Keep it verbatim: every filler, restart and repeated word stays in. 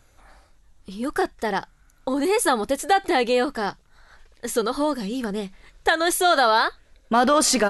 よかったらお姉さんも手伝ってあげようか。その方がいいわね。楽しそうだわ。魔導士が